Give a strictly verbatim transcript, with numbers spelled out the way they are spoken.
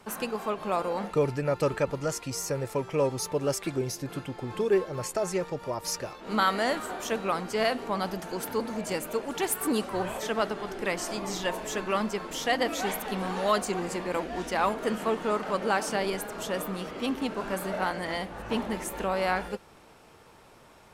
Podlaskiego folkloru. Koordynatorka podlaskiej sceny folkloru z Podlaskiego Instytutu Kultury Anastazja Popławska. Mamy w przeglądzie ponad dwieście dwadzieścia uczestników. Trzeba to podkreślić, że w przeglądzie przede wszystkim młodzi ludzie biorą udział. Ten folklor Podlasia jest przez nich pięknie pokazywany w pięknych strojach.